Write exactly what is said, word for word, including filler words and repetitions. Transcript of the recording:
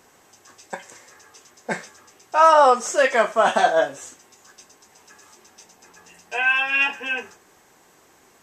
Oh, sycophants!